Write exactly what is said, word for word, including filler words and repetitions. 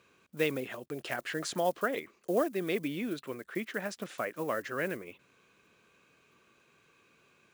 They may help in capturing small prey, or they may be used when the creature has to fight a larger enemy.